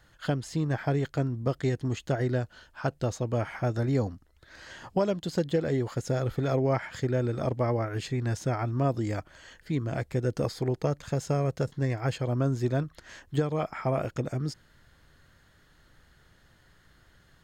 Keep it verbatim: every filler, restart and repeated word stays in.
خمسين حريقا بقيت مشتعلة حتى صباح هذا اليوم. ولم تسجل أي خسائر في الأرواح خلال الأربع وعشرين ساعة الماضية، فيما أكدت السلطات خسارة اثني عشر منزلا جراء حرائق الأمس